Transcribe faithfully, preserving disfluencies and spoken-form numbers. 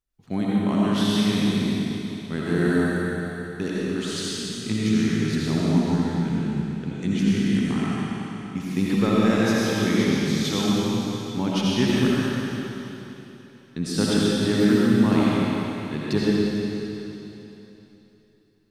point of understanding where there, the persistent injury is no longer even an injury in your mind. You think about that situation so much different, in such a different light, a different